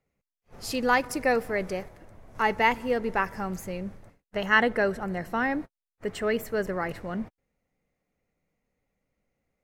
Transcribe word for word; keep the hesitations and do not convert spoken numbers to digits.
She'd like to go for a dip. I bet he'll be back home soon. They had a goat on their farm. The choice was the right one.